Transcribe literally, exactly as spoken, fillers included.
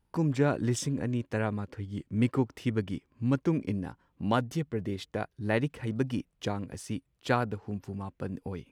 ꯀꯨꯝꯖꯥ ꯂꯤꯁꯤꯡ ꯑꯅꯤ ꯇꯔꯥꯃꯥꯊꯣꯏꯒꯤ ꯃꯤꯀꯣꯛ ꯊꯤꯕꯒꯤ ꯃꯇꯨꯡ ꯏꯟꯅ ꯃꯙ꯭ꯌ ꯄ꯭ꯔꯗꯦꯁꯇ ꯂꯥꯏꯔꯤꯛ ꯍꯩꯕꯒꯤ ꯆꯥꯡ ꯑꯁꯤ ꯆꯥꯗ ꯍꯨꯝꯐꯨ ꯃꯥꯄꯟ ꯑꯣꯏ꯫